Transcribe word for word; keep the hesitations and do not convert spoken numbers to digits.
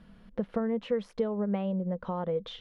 The furniture still remained in the cottage.